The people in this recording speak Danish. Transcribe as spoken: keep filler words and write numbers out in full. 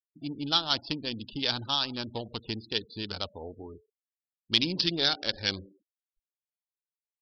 en, en lang række ting, der indikerer, at han har en eller anden form for kendskab til, hvad der er foregået. Men en ting er, at han